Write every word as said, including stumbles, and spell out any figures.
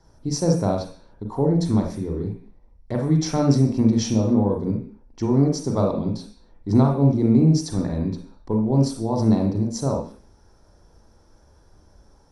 He says that, according to my theory, every transient condition of an organ during its development is not only a means to an end, but once was an end in itself.